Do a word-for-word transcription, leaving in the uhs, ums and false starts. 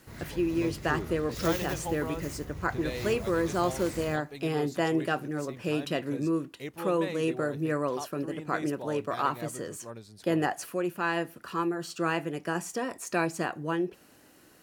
A few years back, there were protests there because the Department of Labor is also there, and then Governor LePage had removed pro-labor murals from the Department of Labor offices. Again, that's forty-five Commerce Drive in Augusta. It starts at one p m